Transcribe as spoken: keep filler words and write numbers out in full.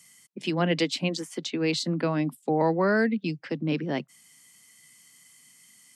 If you wanted to change the situation going forward, you could maybe like